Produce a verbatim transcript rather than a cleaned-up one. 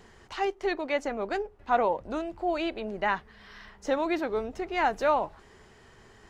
타이틀곡의 제목은 바로 눈, 코, 입입니다. 제목이 조금 특이하죠?